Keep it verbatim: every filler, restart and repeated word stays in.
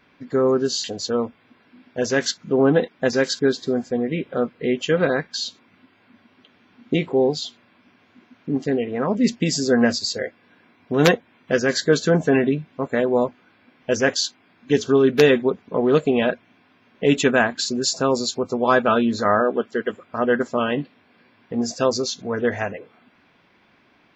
go this, and so as x, the limit as x goes to infinity of h of x equals infinity. And all these pieces are necessary. Limit as x goes to infinity. Okay, well, as x gets really big, what are we looking at? H of x. So this tells us what the y values are, what they're how they're defined, and this tells us where they're heading.